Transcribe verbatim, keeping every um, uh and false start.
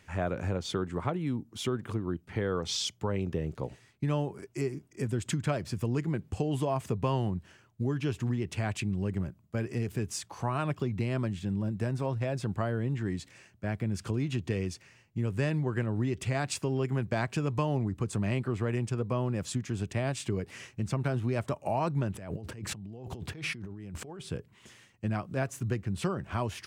had a, had a surgery. How do you surgically repair a sprained ankle? You know, if, if there's two types. If the ligament pulls off the bone, we're just reattaching the ligament. But if it's chronically damaged, and Denzel had some prior injuries back in his collegiate days, you know, then we're going to reattach the ligament back to the bone. We put some anchors right into the bone, have sutures attached to it. And sometimes we have to augment that. We'll take some local tissue to reinforce it. And now that's the big concern. How